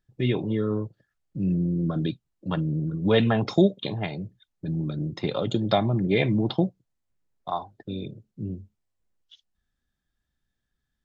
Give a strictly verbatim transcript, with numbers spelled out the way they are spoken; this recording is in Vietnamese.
Ví dụ như ừm, mình bị mình mình quên mang thuốc chẳng hạn, mình mình thì ở trung tâm á, mình ghé mình mua thuốc. Ờ thì ừ,